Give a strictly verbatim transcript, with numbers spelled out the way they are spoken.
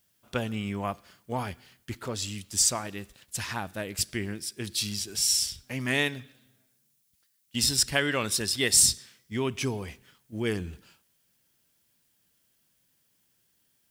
burning you up. Why? Because you decided to have that experience of Jesus. Amen. Jesus carried on and says, yes, your joy will